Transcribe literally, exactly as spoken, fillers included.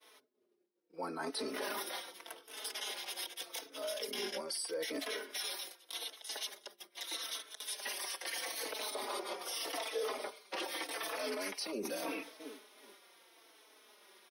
one nineteen down. All right, give me one second. Okay, one nineteen down.